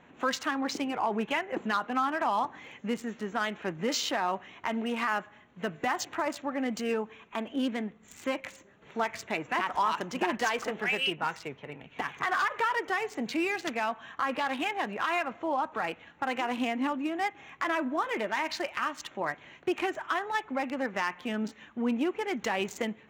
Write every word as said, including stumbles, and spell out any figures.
First time we're seeing it all weekend. It's not been on at all. This is designed for this show, and we have the best price we're going to do, and even six flex pays. That's, that's awesome. To get a Dyson great. for fifty bucks, are you kidding me? That's and I got a Dyson two years ago. I got a handheld. I have a full upright, but I got a handheld unit, and I wanted it. I actually asked for it because unlike regular vacuums, when you get a Dyson,